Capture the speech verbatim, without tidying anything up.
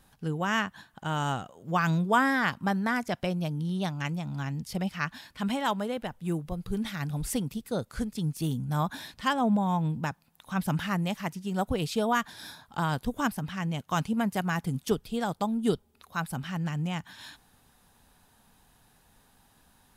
หรือว่าหวังว่ามันน่าจะเป็นอย่างนี้อย่างนั้นอย่างนั้นใช่ไหมคะทำให้เราไม่ได้แบบอยู่บนพื้นฐานของสิ่งที่เกิดขึ้นจริงๆเนาะถ้าเรามองแบบความสัมพันธ์เนี่ยค่ะจริงๆแล้วคุณเอเชื่อว่าทุกความสัมพันธ์เนี่ยก่อนที่มันจะมาถึงจุดที่เราต้องหยุดความสัมพันธ์นั้นเนี่ย